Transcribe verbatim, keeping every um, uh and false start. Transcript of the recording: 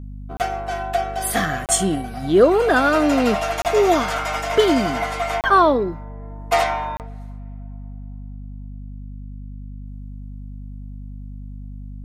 撒去犹能化碧涛。